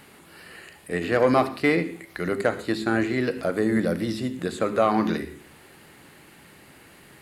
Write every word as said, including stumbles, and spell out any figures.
Et j'ai remarqué que le quartier Saint-Gilles avait eu la visite des soldats anglais.